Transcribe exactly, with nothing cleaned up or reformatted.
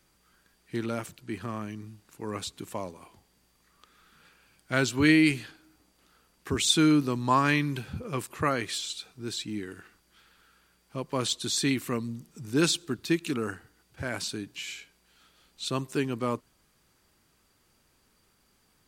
he left behind for us to follow. As we pursue the mind of Christ this year, help us to see from this particular passage something about